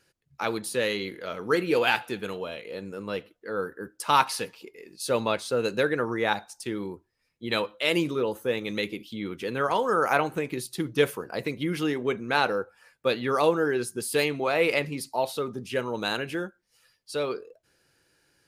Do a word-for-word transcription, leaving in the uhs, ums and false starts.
I would say, uh, radioactive in a way, and, and like, or, or toxic so much so that they're going to react to, you know, any little thing and make it huge. And their owner, I don't think is too different. I think usually it wouldn't matter, but your owner is the same way. And he's also the general manager. So